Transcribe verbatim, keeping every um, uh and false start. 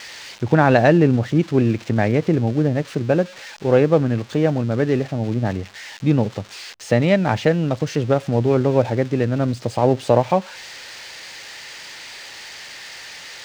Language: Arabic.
يكون على الأقل المحيط والاجتماعيات اللي موجودة هناك في البلد قريبة من القيم والمبادئ اللي احنا موجودين عليها. دي نقطة. ثانيا عشان ما اخشش بقى في موضوع اللغة والحاجات دي لان انا مستصعبه بصراحة،